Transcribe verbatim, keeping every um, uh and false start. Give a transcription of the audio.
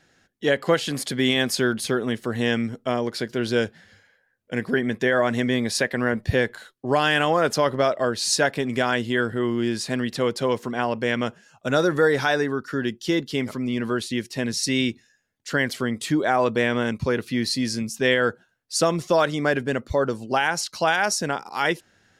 Yeah, questions to be answered, certainly for him. Uh, looks like there's a an agreement there on him being a second-round pick. Ryan, I want to talk about our second guy here, who is Henry To'oTo'o from Alabama. Another very highly recruited kid, came yep. from the University of Tennessee, transferring to Alabama and played a few seasons there. Some thought he might have been a part of last class, and I, I